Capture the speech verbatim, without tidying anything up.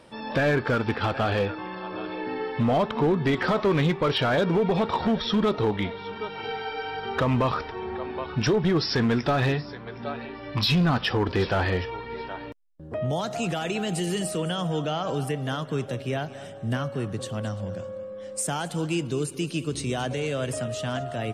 तैर कर दिखाता है। मौत को देखा तो नहीं, पर शायद वो बहुत खूबसूरत होगी। कमबख्त जो भी उससे मिलता है जीना छोड़ देता है। मौत की गाड़ी में जिस दिन सोना होगा उस दिन ना कोई तकिया ना कोई बिछौना होगा। साथ होगी दोस्ती की कुछ यादें और शमशान का एक